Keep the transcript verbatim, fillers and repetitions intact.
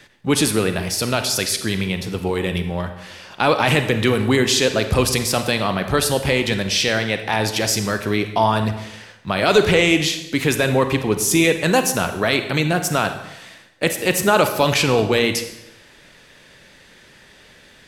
which is really nice. So I'm not just like screaming into the void anymore. I, I had been doing weird shit like posting something on my personal page and then sharing it as Jesse Mercury on my other page because then more people would see it. And that's not right. I mean, that's not, it's it's not a functional way to,